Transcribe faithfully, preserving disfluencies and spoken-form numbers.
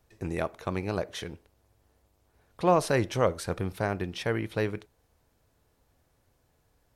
in the upcoming election. Class A drugs have been found in cherry-flavoured